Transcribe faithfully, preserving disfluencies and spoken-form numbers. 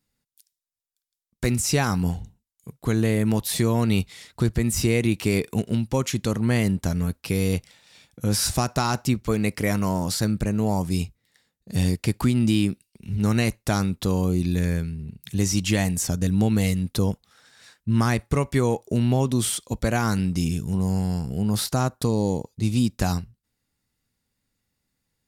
pensiamo quelle emozioni, quei pensieri che un, un po' ci tormentano e che eh, sfatati poi ne creano sempre nuovi, eh, che quindi non è tanto il, l'esigenza del momento, ma è proprio un modus operandi, uno, uno stato di vita